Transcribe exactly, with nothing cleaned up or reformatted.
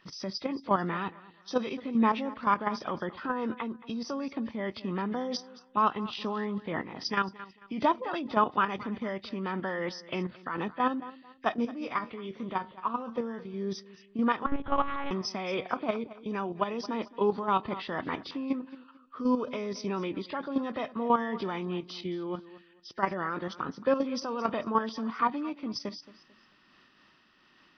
consistent format so that you can measure progress over time and easily compare team members while ensuring fairness. Now, you definitely don't want to compare team members in front of them, but maybe after you conduct all of the reviews, you might want to go out and say, okay, you know, what is my overall picture of my team? Who is, you know, maybe struggling a bit more? Do I need to spread around responsibilities a little bit more? So having a consistent